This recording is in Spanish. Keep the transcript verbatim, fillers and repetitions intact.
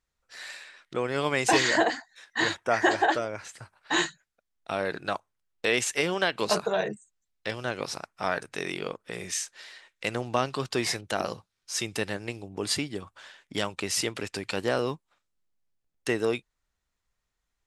Lo único que me dice es ga- gastá, gastá, gastá. A ver, no. Es, es una cosa, Otra vez. es una cosa. A ver, te digo, es en un banco estoy sentado, sin tener ningún bolsillo. Y aunque siempre estoy callado, te doy